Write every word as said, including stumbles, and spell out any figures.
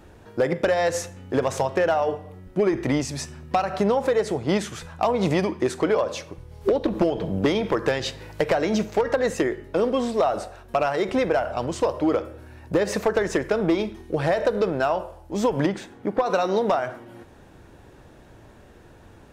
leg press, elevação lateral, pule tríceps, para que não ofereçam riscos ao indivíduo escoliótico. Outro ponto bem importante é que, além de fortalecer ambos os lados para equilibrar a musculatura, deve-se fortalecer também o reto abdominal, os oblíquos e o quadrado lombar.